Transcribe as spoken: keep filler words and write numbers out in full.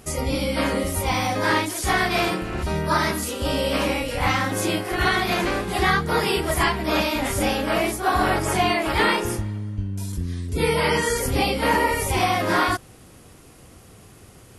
It's the news headlines are stunning. Once you hear, you're bound to come running. Cannot believe what's happening. Our Savior is born this very night. Newspapers, headlines.